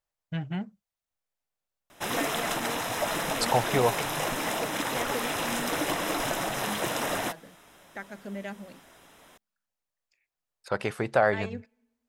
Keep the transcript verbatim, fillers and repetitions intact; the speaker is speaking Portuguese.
Uhum. E aí ela meio que Desconfiou. desconfiou, quer ter esse menino de volta pra câmera fechada. Tá com a câmera ruim. Só que aí foi tarde, Aí né? o